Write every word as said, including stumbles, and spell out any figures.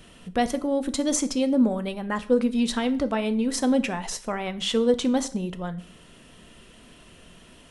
Better go over to the city in the morning, and that will give you time to buy a new summer dress, for I am sure that you must need one.